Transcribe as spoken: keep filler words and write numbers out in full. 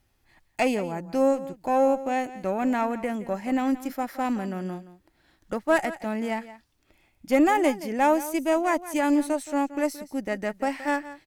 eye wòado dukɔwo ƒe dɔwɔnawo ɖe ŋgɔ hena ŋutifafa menɔnɔ. Ɖoƒe etɔ̃lia. Dzena le dzilawo si be woatia nusɔsrɔ̃ kple sukudede ƒe xa